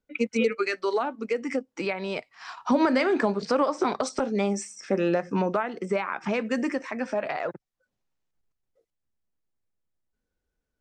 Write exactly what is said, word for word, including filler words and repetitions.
كتير بجد والله بجد كانت يعني هم دايما كانوا بيختاروا اصلا اشطر ناس في ال- في موضوع الاذاعه، فهي بجد كانت حاجه فارقه قوي.